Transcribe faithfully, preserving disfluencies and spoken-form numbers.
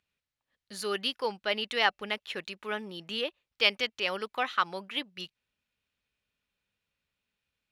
যদি কোম্পানীটোৱে আপোনাক ক্ষতিপূৰণ নিদিয়ে তেন্তে তেওঁলোকৰ সামগ্ৰী বিক্ৰী